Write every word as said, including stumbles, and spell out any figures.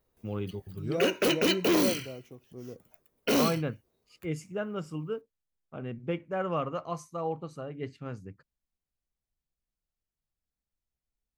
orayı dolduruyor. Yayılıyorlar daha çok böyle. Aynen. Eskiden nasıldı? Hani bekler vardı, asla orta sahaya geçmezdik.